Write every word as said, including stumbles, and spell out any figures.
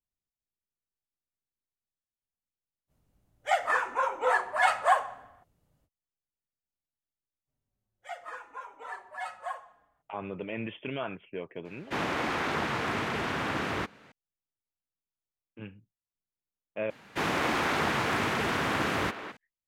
Anladım. Endüstri mühendisliği okuyordun değil mi? Hı. Evet.